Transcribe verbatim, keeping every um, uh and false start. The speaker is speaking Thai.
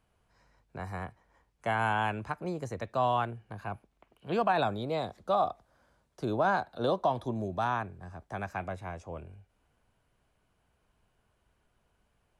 นะฮะการพักหนี้เกษตรกรนะครับนโยบายเหล่านี้เนี่ยก็ถือว่าหรือว่ากองทุนหมู่บ้านนะครับธนาคารประชาชน